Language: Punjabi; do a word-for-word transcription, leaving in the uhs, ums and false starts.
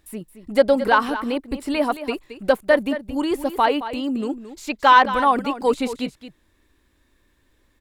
ਸੀ ਜਦੋਂ ਗ੍ਰਾਹਕ ਨੇ ਪਿਛਲੇ ਹਫ਼ਤੇ ਦਫ਼ਤਰ ਦੀ ਪੂਰੀ ਸਫ਼ਾਈ ਟੀਮ ਨੂੰ ਸ਼ਿਕਾਰ ਬਣਾਉਣ ਦੀ ਕੋਸ਼ਿਸ਼ ਕੀਤੀ।